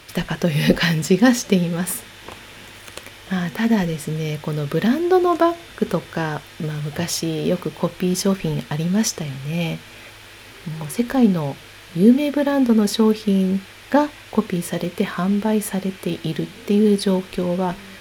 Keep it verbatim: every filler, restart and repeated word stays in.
きたかという感じがしています。まあ、ただですね、このブランドのバッグとか、まあ、昔よくコピー商品ありましたよね。もう世界の有名ブランドの商品がコピーされて販売されているっていう状況は